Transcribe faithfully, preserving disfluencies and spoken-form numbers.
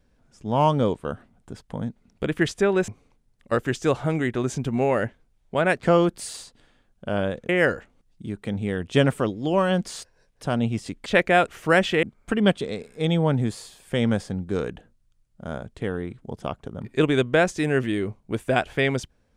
It's long over at this point. But if you're still listening, or if you're still hungry to listen to more, why not Coates, uh, Air? You can hear Jennifer Lawrence, Ta-Nehisi. Check out Fresh Air. Pretty much a- anyone who's famous and good. Uh, Terry will talk to them. It'll be the best interview with that famous